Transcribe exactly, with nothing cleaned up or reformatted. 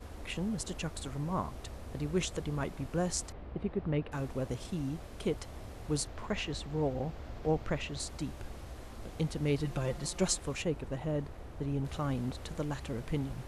Mister Chuckster remarked that he wished that he might be blessed if he could make out whether he, Kit, was precious raw or precious deep, but intimated by a distrustful shake of the head that he inclined to the latter opinion.